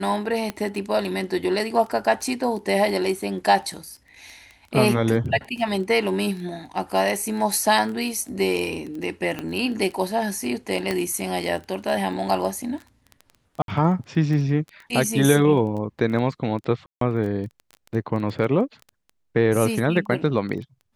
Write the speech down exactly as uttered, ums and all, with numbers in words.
nombres este tipo de alimentos. Yo le digo acá cachitos, ustedes allá le dicen cachos. Es Ándale. prácticamente lo mismo. Acá decimos sándwich de, de pernil, de cosas así. Ustedes le dicen allá torta de jamón, algo así, ¿no? Ajá, sí, sí, sí. Sí, Aquí sí, sí. luego tenemos como otras formas de, de conocerlos, pero al Sí, final de sí, cuentas pero es lo mismo.